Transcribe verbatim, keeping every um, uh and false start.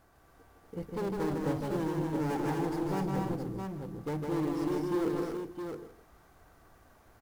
Esta implantación la han explicado, ya que el sitio